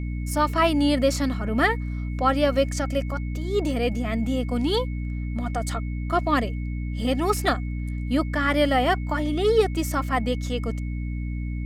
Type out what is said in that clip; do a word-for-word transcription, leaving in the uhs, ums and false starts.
सफाई निर्देशनहरूमा पर्यवेक्षकले कति धेरै ध्यान दिएको नि! म त छक्क परेँ। हेर्नुहोस् न, यो कार्यालय कहिल्यै यति सफा देखिएको थिएन!